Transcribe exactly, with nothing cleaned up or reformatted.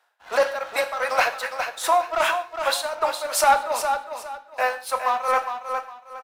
Letter D pa rin lahat yan. Sobra, masyadong persado. Eh, so para lang,